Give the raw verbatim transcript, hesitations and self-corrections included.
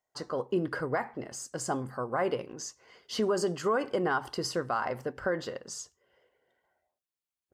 incorrectness of some of her writings, she was adroit enough to survive the purges.